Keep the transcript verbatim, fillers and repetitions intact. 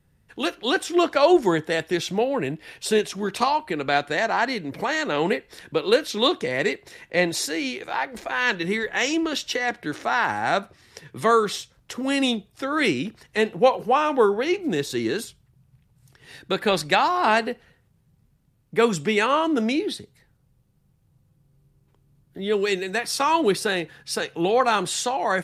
Let, let's look over at that this morning. Since we're talking about that, I didn't plan on it, but let's look at it and see if I can find it here. Amos chapter five, verse twenty-three. And what, why we're reading this is because God goes beyond the music. You know, and that song we sang, say, Lord, I'm sorry